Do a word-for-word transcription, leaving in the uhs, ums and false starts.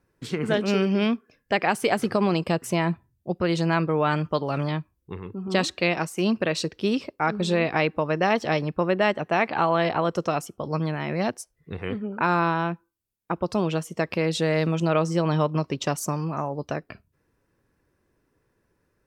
Mm-hmm. Tak asi, asi komunikácia. Úplne, že number one, podľa mňa. Mm-hmm. Ťažké asi pre všetkých, akože mm-hmm. aj povedať, aj nepovedať a tak, ale, ale toto asi podľa mňa najviac. Mm-hmm. A, a potom už asi také, že možno rozdielne hodnoty časom, alebo tak.